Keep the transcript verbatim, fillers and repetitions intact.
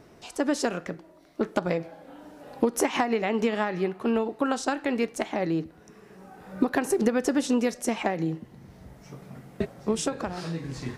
حتى باش نركب للطبيب. والتحاليل عندي غاليين، كل كل شهر كندير التحاليل، ما كنصيب دابا حتى باش ندير التحاليل. وشكرا.